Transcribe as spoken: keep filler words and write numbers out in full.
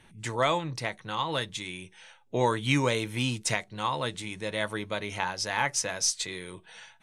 drone technology or U A V technology that everybody has access to.